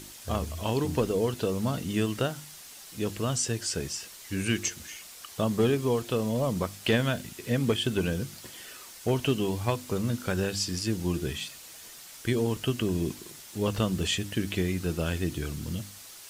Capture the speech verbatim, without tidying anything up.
Avrupa'da ortalama yılda yapılan seks sayısı yüz üçmüş. Lan böyle bir ortalama var mı? Bak gene en başa dönelim. Orta Doğu halklarının kadersizliği burada işte. Bir Orta Doğu vatandaşı, Türkiye'yi de dahil ediyorum bunu,